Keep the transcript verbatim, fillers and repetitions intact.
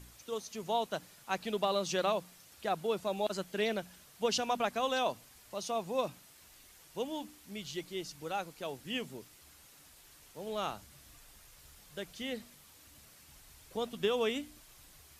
trouxe de volta aqui no Balanço Geral, que a boa e famosa treina. Vou chamar pra cá o Léo, faz favor. Vamos medir aqui esse buraco aqui ao vivo. Vamos lá. Daqui, quanto deu aí?